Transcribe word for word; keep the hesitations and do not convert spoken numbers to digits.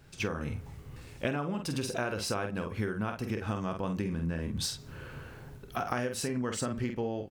journey. And I want to just add a side note here, not to get hung up on demon names. I have seen where some people